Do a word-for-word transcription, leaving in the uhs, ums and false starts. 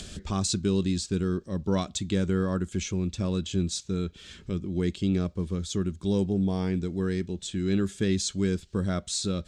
possibilities that are, are brought together, artificial intelligence, the, uh, the waking up of a sort of global mind that we're able to interface with, perhaps uh,